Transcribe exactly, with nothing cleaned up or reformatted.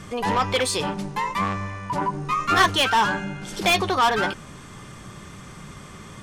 に決まってるし。あ、消えた。聞きたいことがあるんだけど。